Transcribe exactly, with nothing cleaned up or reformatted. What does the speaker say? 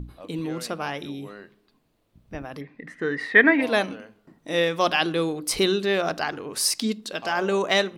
en motorvej i, hvad var det, et sted i Sønderjylland, øh, hvor der lå telte, og der lå skidt, og der lå alt